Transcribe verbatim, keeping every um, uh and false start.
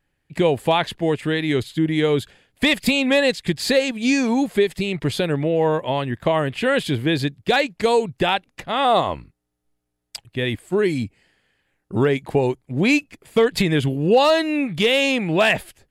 Go Fox Sports Radio studios. fifteen minutes could save you fifteen percent or more on your car insurance. Just visit geico dot com. Get a free rate quote. Week thirteen, there's one game left